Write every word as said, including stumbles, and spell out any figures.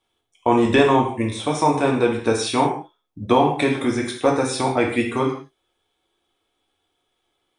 On y dénombre une soixantaine d'habitations, dont quelques exploitations agricoles.